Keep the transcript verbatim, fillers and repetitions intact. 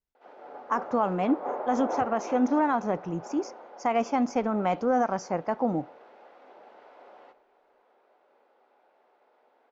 Actualment, les observacions durant els eclipsis segueixen sent un mètode de recerca comú.